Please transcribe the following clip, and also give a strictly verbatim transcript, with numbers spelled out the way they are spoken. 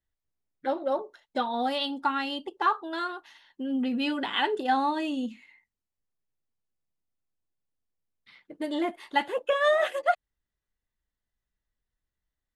Đúng, đúng. Trời ơi, em coi TikTok nó review đã lắm chị ơi. Là, là thích á.